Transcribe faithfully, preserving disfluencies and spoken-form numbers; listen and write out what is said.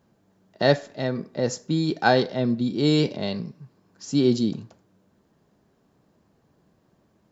F M S P I M D A and C A G